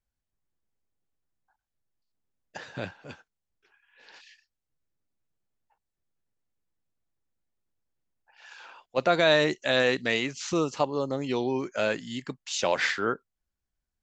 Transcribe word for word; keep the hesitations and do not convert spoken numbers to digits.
我大概呃每一次差不多能游呃一个小时。